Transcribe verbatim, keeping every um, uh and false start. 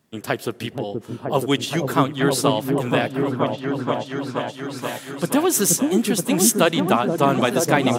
types of people, of which you count yourself in that group. But there was this interesting study done by this guy named